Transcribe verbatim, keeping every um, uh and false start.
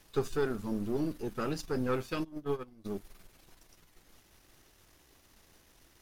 Stoffel Vandoorne et par l'Espagnol Fernando Alonso.